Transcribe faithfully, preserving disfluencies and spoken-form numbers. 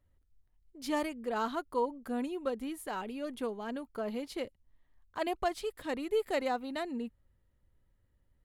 જ્યારે ગ્રાહકો ઘણી બધી સાડીઓ જોવાનું કહે છે અને પછી ખરીદી કર્યા વિના નીક